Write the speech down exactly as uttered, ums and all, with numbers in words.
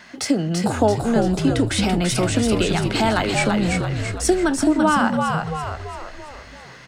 ถึงโค้ดหนึ่งที่ถูกแชร์ในโซเชียลมีเดียอย่างแพร่หลายอยู่ช่วงนี้ซึ่งมันพูดว่า